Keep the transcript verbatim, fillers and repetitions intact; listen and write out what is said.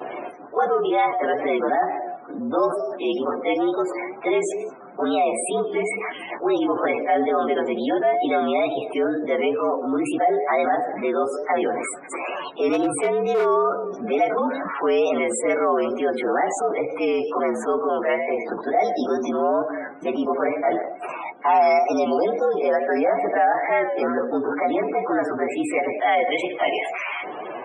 Cuatro unidades terrestres de Conar, dos equipos técnicos, tres unidades simples, un equipo forestal de bomberos de Quillota y la unidad de gestión de riesgo municipal, además de dos aviones. En el incendio de la Cruz fue en el cerro veintiocho de marzo. Este comenzó con carácter estructural y continuó de tipo forestal. Ah, en el momento de la actualidad se trabaja en los puntos calientes con una superficie afectada de tres hectáreas.